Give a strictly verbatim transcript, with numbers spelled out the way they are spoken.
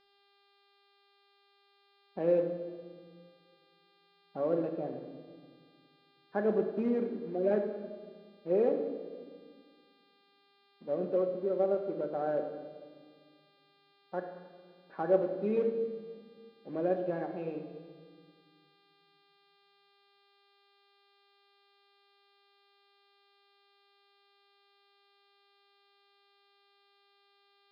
حلو. هقول لك انا حاجه بتطير ملاش. ايه؟ لو انت قلت دي غلط يبقى تعال. حاجه حاجه بتطير وملاش جناحين.